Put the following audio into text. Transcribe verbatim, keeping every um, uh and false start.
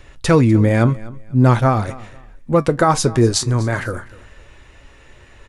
Tell you, ma'am, not I. What the gossip is, no matter.